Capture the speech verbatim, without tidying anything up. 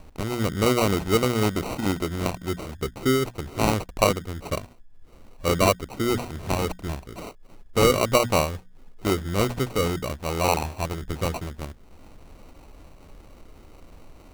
No one is willingly disputed not this is the truest and highest part of himself, about the truest and highest interest. So, above all, he is most assured of the law having possession of him.